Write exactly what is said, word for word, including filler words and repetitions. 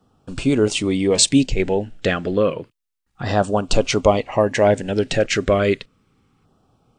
computer through a U S B cable down below. I have one terabyte hard drive, another terabyte.